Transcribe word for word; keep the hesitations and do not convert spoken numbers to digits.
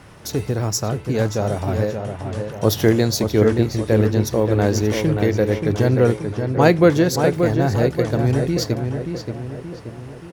से हिरासा किया जा रहा है। ऑस्ट्रेलियन सिक्योरिटी इंटेलिजेंस ऑर्गेनाइजेशन के डायरेक्टर जनरल माइक बर्जेस का कहना है कि कम्युनिटी